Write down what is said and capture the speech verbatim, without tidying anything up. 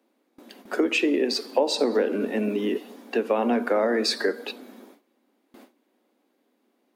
Kuchi is also written in the Devanagari script.